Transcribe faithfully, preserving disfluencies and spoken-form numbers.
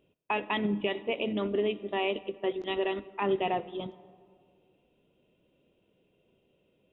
Al anunciarse el nombre de Israel, estalló una gran algarabía.